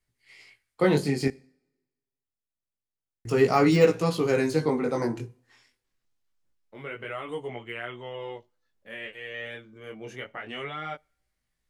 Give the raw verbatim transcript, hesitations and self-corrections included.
Coño, sí, sí, estoy abierto a sugerencias completamente. Hombre, pero algo como que algo eh, de música española.